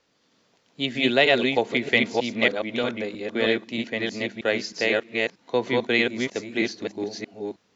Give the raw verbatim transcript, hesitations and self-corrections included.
If you like a coffee fancy map without the twelve tea fancy price tag, Coffee Break is the place to go.